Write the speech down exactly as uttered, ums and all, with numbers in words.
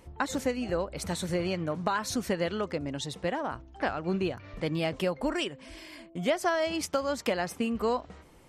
Ha sucedido, está sucediendo, va a suceder lo que menos esperaba. Claro, algún día tenía que ocurrir. Ya sabéis todos que a las cinco